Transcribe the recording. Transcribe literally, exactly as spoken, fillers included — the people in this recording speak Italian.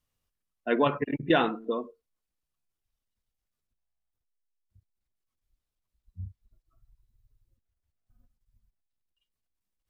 Hai qualche rimpianto?